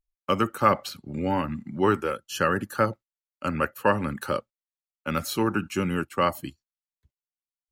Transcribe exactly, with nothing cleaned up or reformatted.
Other cups won were the Charity Cup and McFarland Cup, and assorted junior trophies.